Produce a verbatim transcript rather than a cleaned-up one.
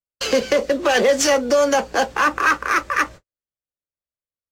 Parece a dona.